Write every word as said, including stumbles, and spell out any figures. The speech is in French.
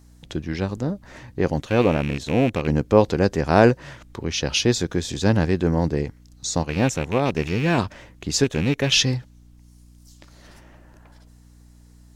du jardin et rentrèrent dans la maison par une porte latérale pour y chercher ce que Suzanne avait demandé, sans rien savoir des vieillards qui se tenaient cachés.